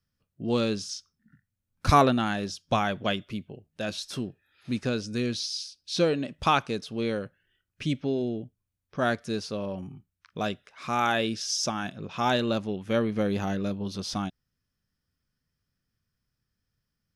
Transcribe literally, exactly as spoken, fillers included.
was colonized by white people. That's two. Because there's certain pockets where people practice um like high science, high level, very, very high levels of science.